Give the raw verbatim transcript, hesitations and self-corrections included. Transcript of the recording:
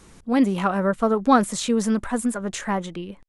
Wendy, however, felt at once that she was in the presence of a tragedy.